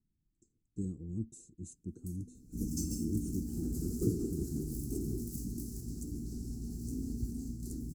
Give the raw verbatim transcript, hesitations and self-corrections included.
Der Ort ist bekannt für große Touristen.